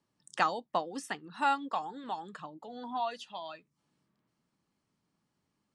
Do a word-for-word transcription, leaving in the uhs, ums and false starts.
久保城香港網球公開賽